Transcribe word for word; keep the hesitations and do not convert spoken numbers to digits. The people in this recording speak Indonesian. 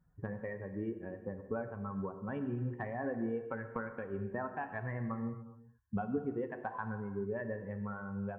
Misalnya kayak tadi uh, Circular sama buat mining, saya lebih prefer ke Intel Kak, karena emang bagus gitu ya ketahanannya juga, dan emang nggak